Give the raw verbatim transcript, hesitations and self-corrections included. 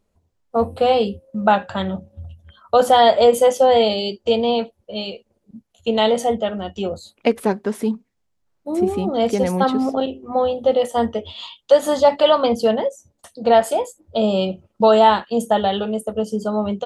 Ok, bacano. O sea, es eso de, tiene eh, finales alternativos. Exacto, sí, sí, Mm, sí, eso tiene está muchos. muy, muy interesante. Entonces, ya que lo mencionas, gracias. Eh, voy a instalarlo en este preciso momento.